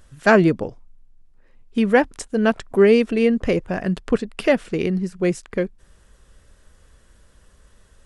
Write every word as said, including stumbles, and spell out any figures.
Valuable. He wrapped the nut gravely in paper and put it carefully in his waistcoat.